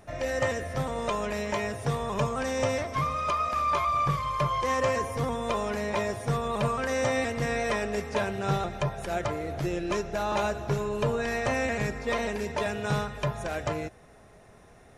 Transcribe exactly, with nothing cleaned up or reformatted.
तेरे सोने सोने तेरे सोने सोने नैन चना साडे दिल दा तू है चैन चना साडे